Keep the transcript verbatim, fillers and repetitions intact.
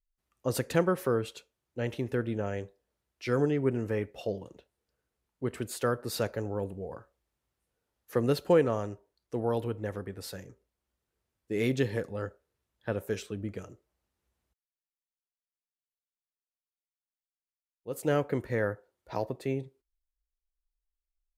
On September first, nineteen thirty-nine, Germany would invade Poland, which would start the Second World War. From this point on, the world would never be the same. The age of Hitler had officially begun. Let's now compare Palpatine